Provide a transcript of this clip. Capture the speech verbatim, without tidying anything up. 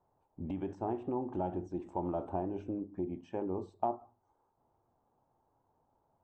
Die Bezeichnung leitet sich vom lateinischen "pedicellus" ab.